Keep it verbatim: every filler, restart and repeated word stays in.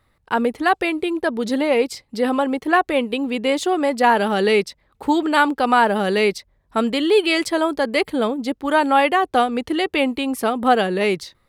आ मिथिला पेंटिंग तँ बुझले अछि जे हमर मिथिला पेंटिंग विदेशोमे जा रहल अछि, खूब नाम कमा रहल अछि, हम दिल्ली गेल छलहुँ तँ देखलहुँ जे पूरा नॉएडा तँ मिथिले पेंटिंगसँ भरल अछि।